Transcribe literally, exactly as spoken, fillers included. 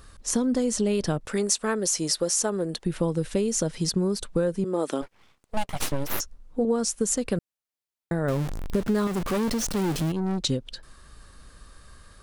Some days later, Prince Ramesses was summoned before the face of his most worthy mother, Mekhissos, who was the second pharaoh, but now the greatest lady in Egypt.